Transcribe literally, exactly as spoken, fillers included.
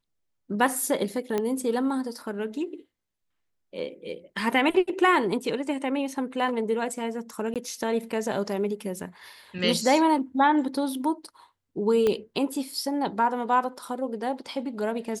بس الفكرة ان انت لما هتتخرجي إيه، هتعملي بلان. انت اوريدي هتعملي مثلا بلان من دلوقتي، عايزه تتخرجي تشتغلي في كذا او تعملي كذا. مش ماشي. دايما البلان بتظبط، وانت في سن بعد ما بعد التخرج ده بتحبي تجربي كذا